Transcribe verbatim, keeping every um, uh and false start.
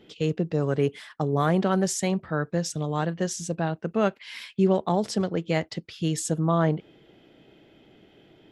capability, aligned on the same purpose, and a lot of this is about the book, you will ultimately get to peace of mind.